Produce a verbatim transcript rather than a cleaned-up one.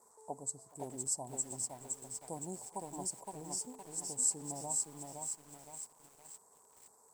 όπως έχει τηρήσει άγνωστα, τον ήχο που μας εκπέζει στο σήμερα.